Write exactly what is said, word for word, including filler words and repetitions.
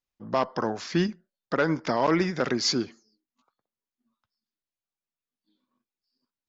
Va prou fi, pren-te oli de ricí.